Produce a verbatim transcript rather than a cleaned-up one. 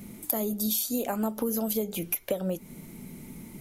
à édifier un imposant viaduc permettant